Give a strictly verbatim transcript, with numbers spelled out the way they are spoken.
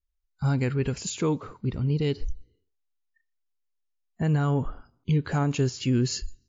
I'll get rid of the stroke, we don't need it. And now you can't just use